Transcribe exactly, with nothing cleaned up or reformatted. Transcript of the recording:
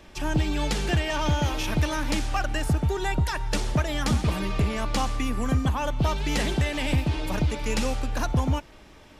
ਛਾਨੀਆਂ ਕਰਿਆ ਸ਼ਕਲਾਂ ਹੀ ਪੜਦੇ ਸਕੂਲੇ ਘੱਟ ਪੜਿਆ ਬਣ ਗਏ ਪਾਪੀ ਹੁਣ ਨਾਲ ਪਾਪੀ ਰਹਿੰਦੇ ਨੇ ਵਰਤ ਕੇ ਲੋਕ ਕਾਤੋਂ